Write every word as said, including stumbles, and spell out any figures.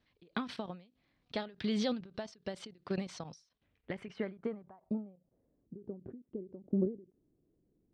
et informée, car le plaisir ne peut pas se passer de connaissances. La sexualité n'est pas innée, d'autant plus qu'elle est encombrée de